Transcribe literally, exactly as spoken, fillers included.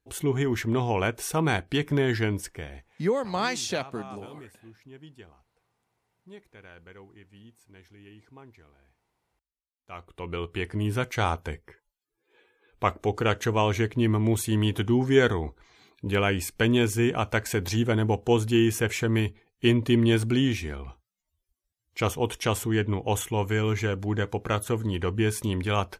obsluhy už mnoho let samé pěkné ženské. You're my shepherd, Lord. Slušně vydělat. Některé berou i víc, nežli jejich manželé. Tak to byl pěkný začátek. Pak pokračoval, že k nim musí mít důvěru. Dělají z penězi a tak se dříve nebo později se všemi intimně zblížil. Čas od času jednu oslovil, že bude po pracovní době s ním dělat